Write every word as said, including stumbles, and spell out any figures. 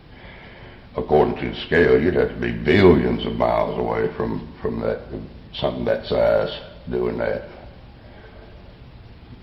according to the scale, you'd have to be billions of miles away from, from that, something that size doing that.